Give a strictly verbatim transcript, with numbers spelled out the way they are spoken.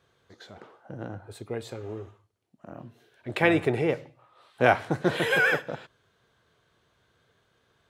I think so. Yeah. It's a great sounding room. Um, and Kenny yeah. can hear. Yeah.